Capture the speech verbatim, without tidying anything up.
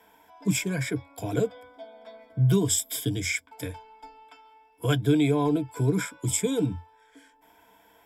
uchrashib qolib, do'st tutinishibdi va dunyoni ko'rish uchun